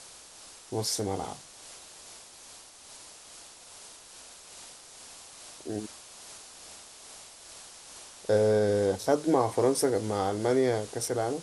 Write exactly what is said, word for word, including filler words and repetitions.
نص ملعب. مم. آه، خد مع فرنسا مع ألمانيا كأس العالم.